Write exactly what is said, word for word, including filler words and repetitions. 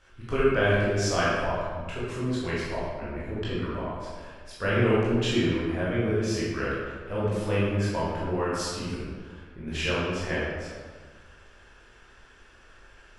He put it back in his side pocket and took from his waist pocket a nickel tinderbox, sprang it open too, and having lit a cigarette, held the flaming spunk towards Stephen in the shell in his hands.